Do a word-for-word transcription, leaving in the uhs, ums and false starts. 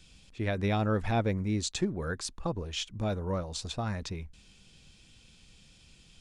She had the honor of having these two works published by the Royal Society.